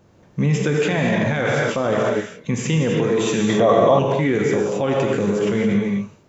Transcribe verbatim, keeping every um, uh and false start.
Minister Cannon have thrived in senior positions without long periods of political training.